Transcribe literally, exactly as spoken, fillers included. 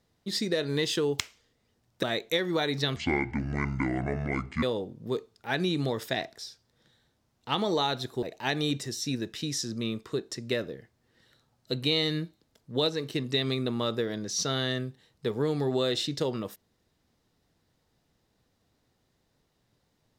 You see that initial, like everybody jumps out the window, and I'm like, yo, what? I need more facts. I'm a logical. Like, I need to see the pieces being put together. Again, wasn't condemning the mother and the son. The rumor was she told him to.